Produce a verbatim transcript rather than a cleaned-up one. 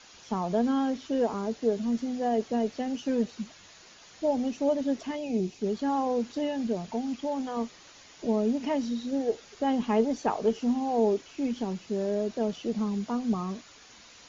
小的呢是儿子，他现在在坚持。我们说的是参与学校志愿者工作呢。我一开始是在孩子小的时候去小学的食堂帮忙，